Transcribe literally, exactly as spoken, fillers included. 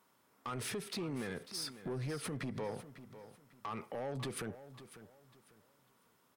On fifteen minutes, we'll hear from people on all different